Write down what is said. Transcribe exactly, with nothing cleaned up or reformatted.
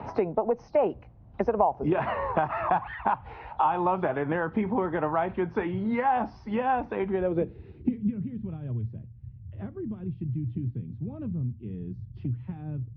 roasting, but with steak instead of all food. Yeah, I love that. And there are people who are going to write you and say, yes, yes, Adrienne, that was it. You know, here's what I always say. Everybody should do two things. One of them is to have